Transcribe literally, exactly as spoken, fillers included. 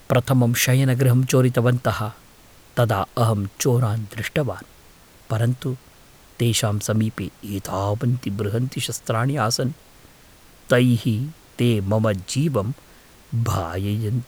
प्रथमं शयनगृहं चोरितवन्तः तदा अहं चोरान् दृष्टवान्, परन्तु तेषां समीपे एतावन्ति बृहन्ति शस्त्राणि आसन्। तैः ते मम जीवं भाययन्ति।